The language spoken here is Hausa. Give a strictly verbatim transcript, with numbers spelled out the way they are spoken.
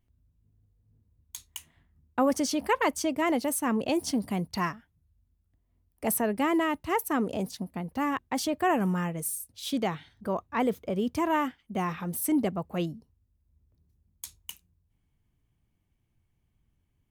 A wace shekara ce Ghana ta samu 'yancin kanta? Ƙasar Ghana ta samu 'yancin kanta a shekarar Maris shida ga alif ɗari tara da hamsin da bakwai.